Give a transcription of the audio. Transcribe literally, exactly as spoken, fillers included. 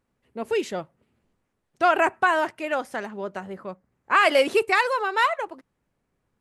No fui yo. Todo raspado, asquerosa las botas dejó. Ah, ¿le dijiste algo a mamá? No, porque...